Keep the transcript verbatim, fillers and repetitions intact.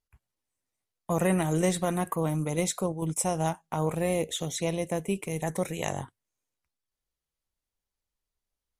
Horren aldez banakoen berezko bultzada aurre sozialetatik eratorria da.